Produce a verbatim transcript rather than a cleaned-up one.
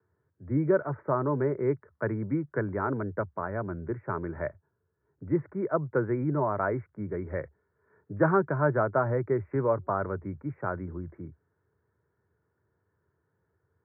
دیگر افسانوں میں ایک قریبی کلیان منٹپ پایا مندر شامل ہے، جس کی اب تزئین و آرائش کی گئی ہے، جہاں کہا جاتا ہے کہ شیو اور پاروتی کی شادی ہوئی تھی۔